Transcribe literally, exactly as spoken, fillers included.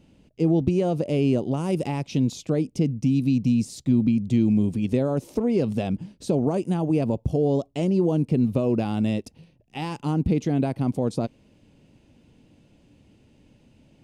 It will be of a live-action, straight-to-D V D Scooby-Doo movie. There are three of them. So right now we have a poll. Anyone can vote on it at, on patreon.com forward slash